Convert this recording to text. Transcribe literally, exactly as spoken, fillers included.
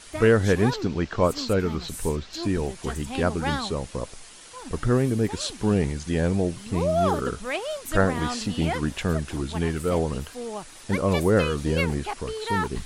Bear had instantly caught sight of the supposed seal, for he gathered himself up, preparing to make a spring as the animal came nearer, apparently seeking to return to his native element, and unaware of the enemy's proximity.